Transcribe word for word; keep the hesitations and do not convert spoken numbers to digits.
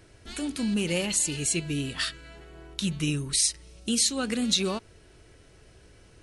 tanto merece receber, que Deus, em sua grande obra,